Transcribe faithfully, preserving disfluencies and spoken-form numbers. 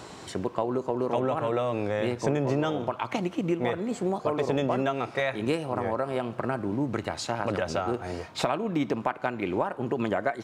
sebut kaula-kaula rombongan. Kaula-kaula nggih. Senin Jinang. Akeh niki di luar ini semua kaula Senin Jinang akeh. Nggih, orang-orang yang pernah dulu berjasa. Berjasa. Selalu ditempatkan di luar untuk menjaga